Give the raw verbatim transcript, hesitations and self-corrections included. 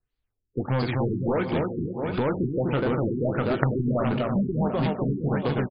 wo kann man sich deutlich, deutlich, deutlich, deutlich, deutlich, deutlich, deutlich, deutlich, deutlich, deutlich,